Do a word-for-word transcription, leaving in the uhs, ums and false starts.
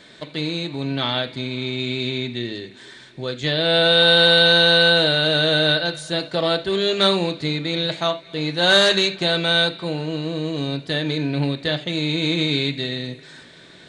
رقيب عتيد وجاءت سكرة الموت بالحق ذلك ما كنت منه تحيد